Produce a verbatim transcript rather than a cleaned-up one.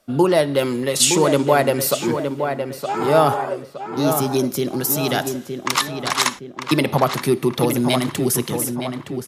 Bullet them, let's show them boy them something. Show them boy them something. Yeah, easy gentin, you see that. Give me the power to kill two thousand men in two seconds.